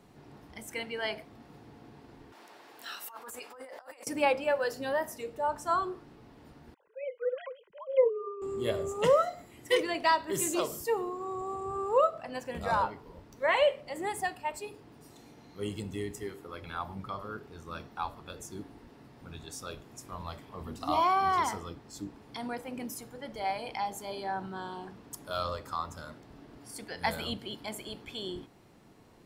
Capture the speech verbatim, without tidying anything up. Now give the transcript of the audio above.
It's gonna be like, oh, fuck, was it, was it? Okay, so the idea was, you know that Snoop Dogg song? Yes. It's gonna be like that, but it's, it's gonna so... be Soup, and that's gonna oh, drop. That'd be cool. Right? Isn't it so catchy? What you can do too for like an album cover is like Alphabet Soup, but it just like it's from like over top. Yeah. And it just says like soup. And we're thinking Soup of the Day as a um. Uh, oh, like content. Soup yeah. as the E P as the E P.